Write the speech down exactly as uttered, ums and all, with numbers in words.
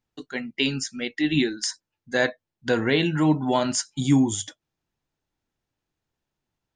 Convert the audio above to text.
also contains materials that the railroad once used.